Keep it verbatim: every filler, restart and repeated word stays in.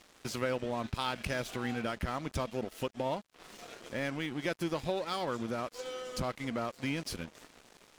It's available on podcast arena dot com. We talked a little football, and we, we got through the whole hour without talking about the incident.